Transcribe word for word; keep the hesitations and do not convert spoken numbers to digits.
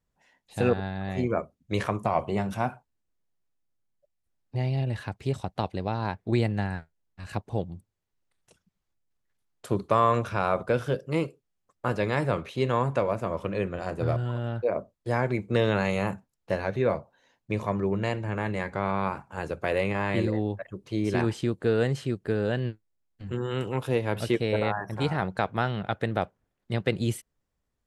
ใชสรุปพี่่ แบบมีคำตอบหรือยังครับง่ายๆเลยครับพี่ขอตอบเลยว่าเวียนนาครับผมถูกต้องครับก็คือง่ายอาจจะง่ายสำหรับพี่เนาะแต่ว่าสำหรับคนอื่นมันอาจจะเอ่แบบอแบบยากนิดนึงอะไรเงี้ยแต่ถ้าพี่แบบมีความรู้แน่นทางด้านเนี้ยก็อาจจะไปได้ง่ายเลยชิลไปทุกที่แหละชิลชิลเกินชิลเกินอืมโอเคครับโอเคชิปก็ได้งั้นพี่ถามครับกลับมั่งเอาเป็นแบบยังเป็น easy